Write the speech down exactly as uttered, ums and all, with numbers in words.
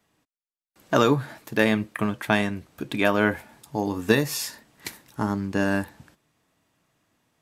Hello, today I'm going to try and put together all of this, and uh,